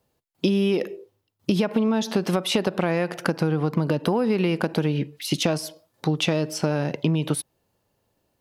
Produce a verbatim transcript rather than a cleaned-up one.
И я понимаю, что это вообще-то проект, который вот мы готовили, который сейчас, получается, имеет успех.